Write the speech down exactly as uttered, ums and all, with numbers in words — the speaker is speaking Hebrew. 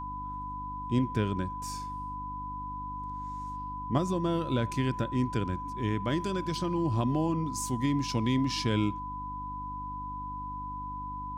אינטרנט. מה זה אומר להכיר את האינטרנט? באינטרנט יש לנו המון סוגים שונים של